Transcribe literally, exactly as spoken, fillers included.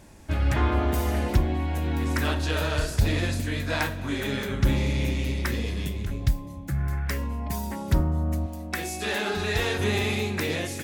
It's not just history that we're reading. It's still living, it's